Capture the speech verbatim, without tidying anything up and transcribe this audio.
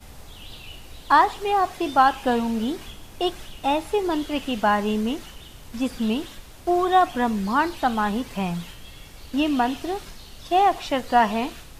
आज मैं आपसे बात करूंगी एक ऐसे मंत्र के बारे में जिसमें पूरा ब्रह्मांड समाहित है। ये मंत्र छह अक्षर का है